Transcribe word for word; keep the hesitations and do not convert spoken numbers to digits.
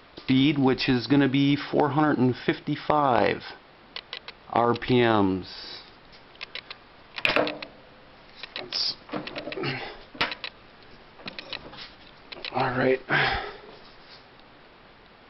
speed, which is going to be four hundred fifty-five R P Ms. Let's all right.